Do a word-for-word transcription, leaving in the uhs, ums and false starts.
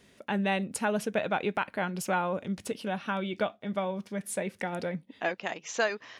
and then tell us a bit about your background as well, in particular how you got involved with safeguarding. Okay, so